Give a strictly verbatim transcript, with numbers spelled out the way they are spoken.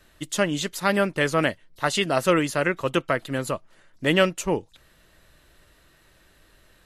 이천이십사 년 대선에 다시 나설 의사를 거듭 밝히면서 내년 초